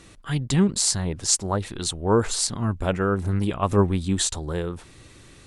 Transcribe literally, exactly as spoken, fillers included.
I don't say this life is worse or better than the other we used to live.